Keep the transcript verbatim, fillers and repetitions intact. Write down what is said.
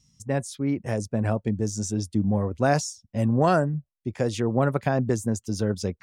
NetSuite has been helping businesses do more with less. And one, because your one-of-a-kind business deserves a